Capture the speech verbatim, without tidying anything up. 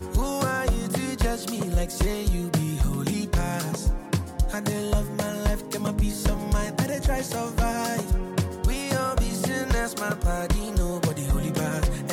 Who are you to judge me like say you be holy past? I dey love my life, get my peace of mind, I dey try survive. We all be sinners, my body, nobody holy past.